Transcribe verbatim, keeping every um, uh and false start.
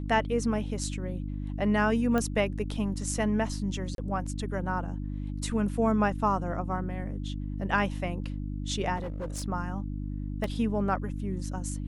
That is my history, and now you must beg the king to send messengers at once to Granada to inform my father of our marriage, and I think," she added with a smile, "that he will not refuse us